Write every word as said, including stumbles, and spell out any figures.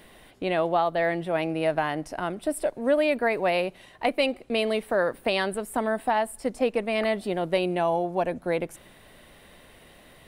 you know, while they're enjoying the event. Um, just a, really a great way, I think, mainly for fans of Summerfest to take advantage. You know, they know what a great experience